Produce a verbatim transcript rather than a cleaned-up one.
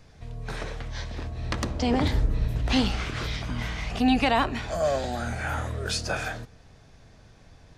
Damon? Hey, can you get up? Oh my God, where's Steph?